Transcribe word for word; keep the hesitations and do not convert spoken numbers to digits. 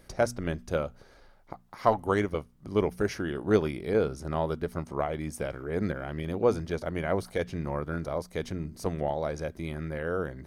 testament to how great of a little fishery it really is and all the different varieties that are in there. I mean, it wasn't just, I mean, I was catching northerns, I was catching some walleyes at the end there, and